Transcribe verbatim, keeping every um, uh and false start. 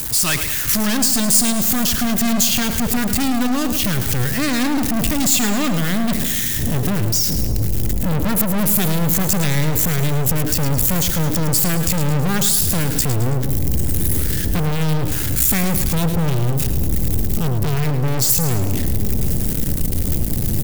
It's like, for instance, in First Corinthians chapter thirteen, the love chapter. And, in case you're wondering, it does. And perfectly fitting for today, Friday the thirteenth, First Corinthians thirteen, verse thirteen. And now, faith, hope, love, abide these three.